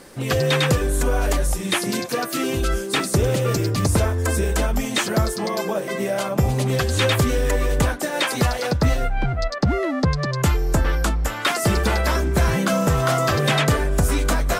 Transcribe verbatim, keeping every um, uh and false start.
Yes, why I see see coffee. She say, Bisa, say that me shrunk small boy, they are moving. Chef, yeah, not that I appear. See Kakanta, I know. See Kakanta.